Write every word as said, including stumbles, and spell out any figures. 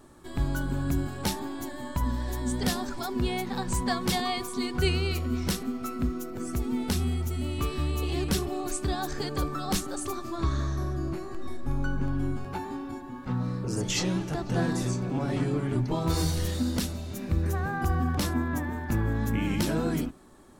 Страх во мне оставляет следы. Я думала, страх это просто слова. Зачем топтать мою любовь?